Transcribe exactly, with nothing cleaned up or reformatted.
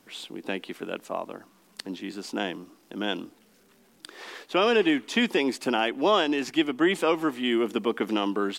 We thank you for that, Father. In Jesus' name, amen. So I'm going to do two things tonight. One is give a brief overview of the book of Numbers.